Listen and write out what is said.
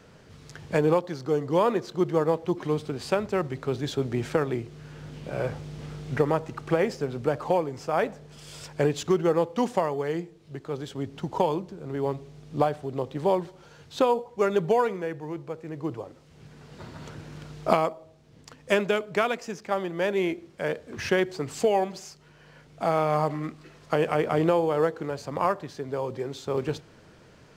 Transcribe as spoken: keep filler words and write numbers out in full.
And a lot is going on. It's good we are not too close to the center because this would be a fairly uh, dramatic place. There's a black hole inside. And it's good we are not too far away because this would be too cold and we want life would not evolve. So we're in a boring neighborhood, but in a good one. Uh, and the galaxies come in many uh, shapes and forms. Um, I, I, I know I recognize some artists in the audience, so just